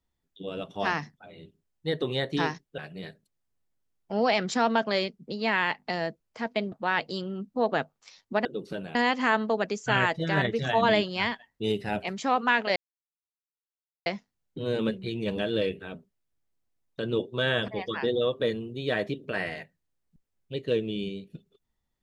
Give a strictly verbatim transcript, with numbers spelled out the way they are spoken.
ตัวละครไปค่ะเนี่ยตรงเนี้ยที่ค่ะหลานเนี่ยโอ้แอมชอบมากเลยนิยายเอ่อถ้าเป็นแบบว่าอิงพวกแบบวัฒสนุกสนานนธรรมประวัติศาสตร์อ่าใช่การวิเคใช่ราะห์อะไรอย่างเงี้ยมีครับมีครับแอมชอบมากเลยเออมันอิงอย่างนั้นเลยครับสนุกมากใช่ผมบอกค่ะได้เลยว่าเป็นนิยายที่แปลกไม่เคยมี